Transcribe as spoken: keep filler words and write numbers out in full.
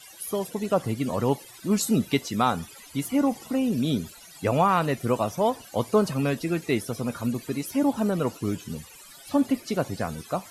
소비가 되긴 어려울 수는 있겠지만 이 세로 프레임이 영화 안에 들어가서 어떤 장면을 찍을 때 있어서는 감독들이 세로 화면으로 보여주는 선택지가 되지 않을까?